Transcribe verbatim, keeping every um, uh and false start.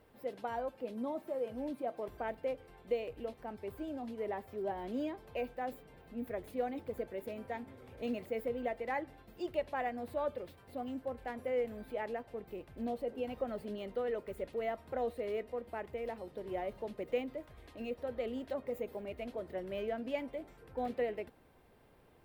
observado que no se denuncia por parte de los campesinos y de la ciudadanía estas infracciones que se presentan en el cese bilateral y que para nosotros son importantes denunciarlas porque no se tiene conocimiento de lo que se pueda proceder por parte de las autoridades competentes en estos delitos que se cometen contra el medio ambiente, contra el